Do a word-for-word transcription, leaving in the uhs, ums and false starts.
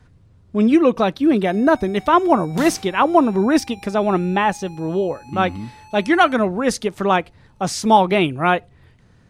when you look like you ain't got nothing. If I want to risk it, I want to risk it because I want a massive reward. Mm-hmm. Like, like you're not going to risk it for like a small gain, right?